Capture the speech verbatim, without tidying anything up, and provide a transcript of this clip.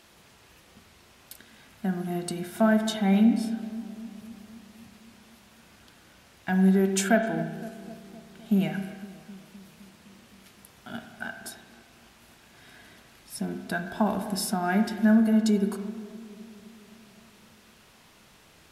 Then we're going to do five chains, and we're going to do a treble here, like that. So we've done part of the side. Now we're going to do the